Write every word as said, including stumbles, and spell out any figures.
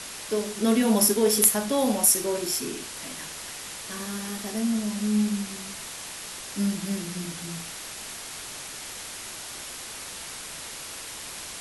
との量もすごいし、砂糖もすごいしみたいな。あー食べ物、うんうんうんうんうん